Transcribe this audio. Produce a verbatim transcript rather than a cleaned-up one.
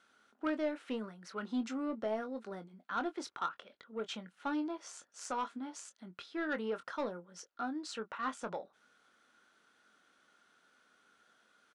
were their feelings when he drew a bale of linen out of his pocket, which in fineness, softness, and purity of color was unsurpassable.